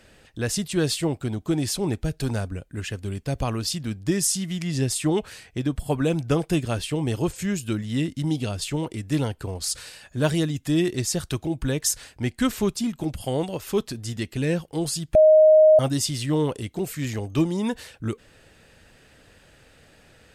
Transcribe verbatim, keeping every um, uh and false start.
La situation que nous connaissons n'est pas tenable. Le chef de l'État parle aussi de décivilisation et de problèmes d'intégration, mais refuse de lier immigration et délinquance. La réalité est certes complexe, mais que faut-il comprendre? Faute d'idées claires, on s'y perd. Indécision et confusion dominent. Le